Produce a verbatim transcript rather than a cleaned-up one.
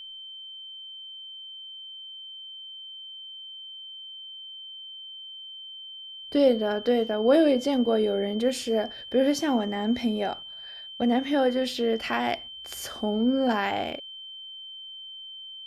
对的，对的，我有也见过有人就是，比如说像我男朋友，我男朋友就是他从来